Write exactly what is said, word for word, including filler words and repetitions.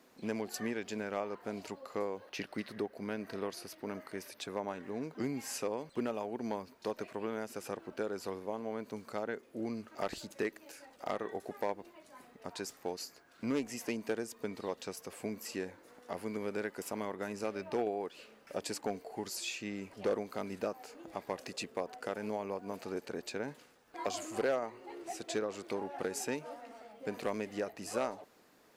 nemulțumire generală pentru că circuitul documentelor, să spunem că este ceva mai lung, însă, până la urmă, toate problemele astea s-ar putea rezolva în momentul în care un arhitect ar ocupa acest post. Nu există interes pentru această funcție, având în vedere că s-a mai organizat de două ori acest concurs și doar un candidat a participat, care nu a luat notă de trecere. Aș vrea să cer ajutorul presei pentru a mediatiza